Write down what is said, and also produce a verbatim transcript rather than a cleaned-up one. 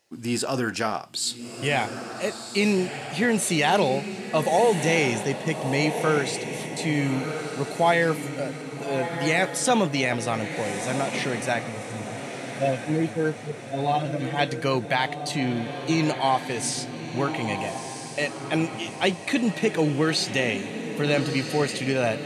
these other jobs. Yeah. In here in Seattle, of all days, they picked May first to require uh, uh, the some of the Amazon employees. I'm not sure exactly. Uh, May first, a lot of them had to go back to in-office working again. And, and I couldn't pick a worse day for them to be forced to do that.